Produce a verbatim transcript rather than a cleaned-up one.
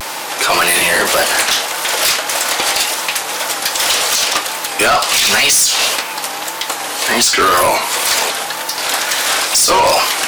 coming in here, but yeah, nice, nice girl. So